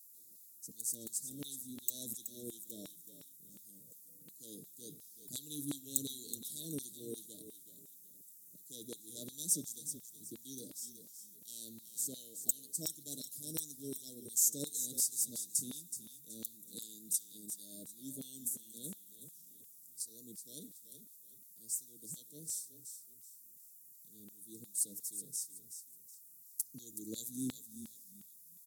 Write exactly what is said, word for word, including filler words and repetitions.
So my song is, how many of you love the glory of God? Okay, good. How many of you want to encounter the glory of God? Okay, good. We have a message then. We can do this. Um, so I want to talk about encountering the glory of God. We're going to start in Exodus nineteen um, and, and uh, move on from there. So let me pray. Ask the Lord to help us and reveal himself to us. Lord, we love you.